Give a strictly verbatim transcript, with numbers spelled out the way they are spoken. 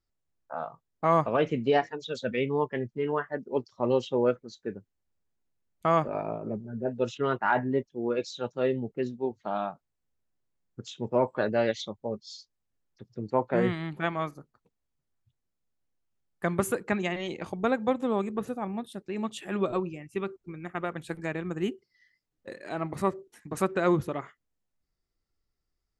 اه. اه. لغاية الدقيقة خمسة وسبعين وهو كان اتنين واحد، قلت خلاص هو يخلص كده. اه. فلما جت برشلونة اتعادلت واكسترا تايم وكسبوا، فكنتش متوقع ده يحصل خالص. أنت كنت متوقع ايه؟ امم فاهم قصدك. كان بس كان يعني خد بالك برضه، لو جيت بصيت على الماتش هتلاقيه ماتش حلو قوي يعني. سيبك من ان احنا بقى بنشجع ريال مدريد، آه، انا انبسطت انبسطت قوي بصراحه.